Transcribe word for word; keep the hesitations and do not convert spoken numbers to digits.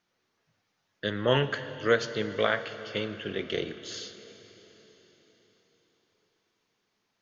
A monk dressed in black came to the gates.